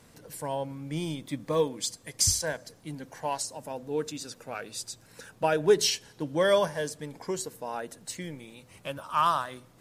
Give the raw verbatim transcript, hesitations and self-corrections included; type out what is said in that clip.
from me to boast except in the cross of our Lord Jesus Christ, by which the world has been crucified to me, and I